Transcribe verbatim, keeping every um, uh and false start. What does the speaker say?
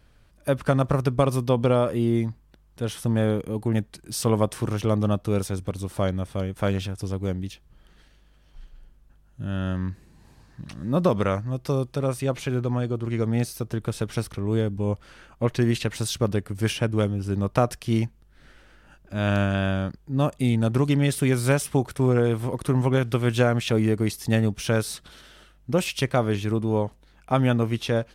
Epka naprawdę bardzo dobra i też w sumie ogólnie solowa twórczość Landona Tuersa jest bardzo fajna, faj, fajnie się w to zagłębić. Um, no dobra, no to teraz ja przejdę do mojego drugiego miejsca, tylko sobie przeskroluję, bo oczywiście przez przypadek wyszedłem z notatki. E, no i na drugim miejscu jest zespół, który, o którym w ogóle dowiedziałem się o jego istnieniu przez dość ciekawe źródło, a mianowicie